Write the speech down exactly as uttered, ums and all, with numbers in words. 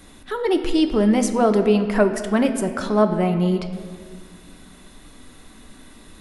How many people in this world are being coaxed when it's a club they need?